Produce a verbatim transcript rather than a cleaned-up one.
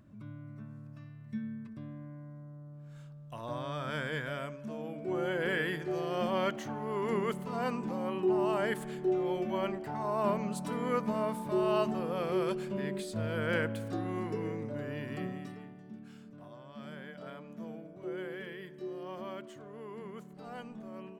I am the way, the truth, and the life. No one comes to the Father except through me. I am the way, the truth, and the